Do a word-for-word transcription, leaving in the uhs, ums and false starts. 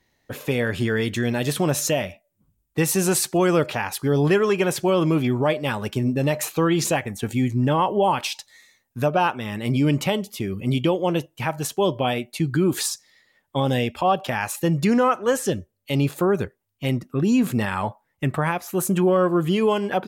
fair here, Adrian. I just want to say, this is a spoiler cast. We are literally going to spoil the movie right now, like in the next thirty seconds. So if you've not watched The Batman and you intend to, and you don't want to have this spoiled by two goofs on a podcast, then do not listen any further and leave now and perhaps listen to our review on